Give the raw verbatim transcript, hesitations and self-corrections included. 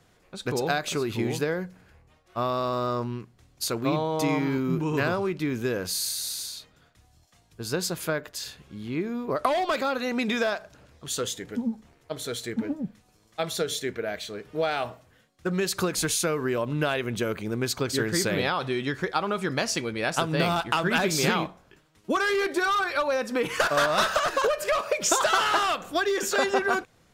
That's cool. That's actually That's cool. huge there. Um, so we um, do... Now we do this. Does this affect you? Or oh my god, I didn't mean to do that. I'm so stupid. I'm so stupid. I'm so stupid, actually. Wow. The misclicks are so real. I'm not even joking. The misclicks you're are insane. You're creeping me out, dude. You're cre I don't know if you're messing with me. That's the I'm thing. Not, you're I'm creeping actually... me out. What are you doing? Oh, wait, that's me. Uh, What's going on? Stop! What are you saying?